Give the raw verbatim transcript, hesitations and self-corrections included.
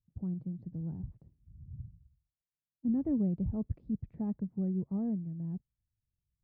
pointing to the left. Another way to help keep track of where you are on your map